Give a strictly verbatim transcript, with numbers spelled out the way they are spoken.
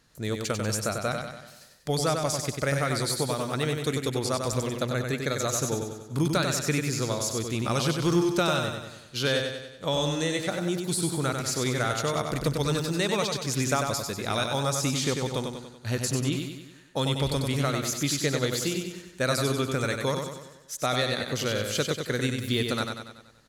občan mesta, tak? Po zápase, keď prehrali so Slovanom, a neviem, ktorý to bol zápas, lebo oni tam hrali trikrát za sebou, brutálne skritizoval svoj tým, ale že brutálne, že on nenechal nitku suchu na tých svojich hráčov a pritom podľa mňa to nebol až taký zlý zápas vtedy, ale on asi išiel potom hecnúť ich, oni potom vyhrali v Spišskej Novej Vsi, teraz urobil ten rekord, staviali akože všetok kredit, vie to na